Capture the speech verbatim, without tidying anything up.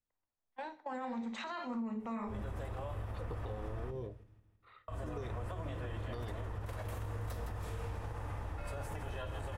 어, 이런 거 좀 찾아보고 있더라고. 어, 근데, 네.